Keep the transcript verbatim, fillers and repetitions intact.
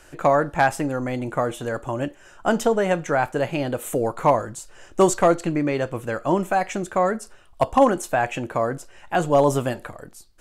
card, passing the remaining cards to their opponent until they have drafted a hand of four cards. Those cards can be made up of their own faction's cards, opponent's faction cards, as well as event cards.